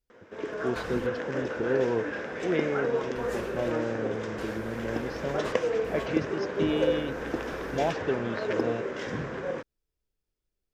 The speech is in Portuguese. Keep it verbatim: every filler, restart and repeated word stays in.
Os que a gente comentou, o Eminem, o Post Malone, o Eminem Money, são artistas que mostram isso, né?